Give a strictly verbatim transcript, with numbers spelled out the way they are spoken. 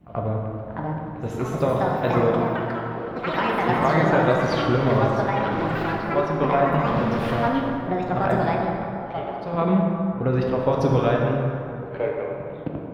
Aber, Aber das ist doch, also, die Frage ist halt, was ist schlimmer, was vorzubereiten, oder sich darauf vorzubereiten, zu haben, oder sich darauf vorzubereiten,